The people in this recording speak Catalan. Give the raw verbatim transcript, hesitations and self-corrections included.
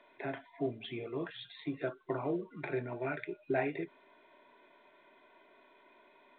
detectar fums i olors siga prou renovar l'aire.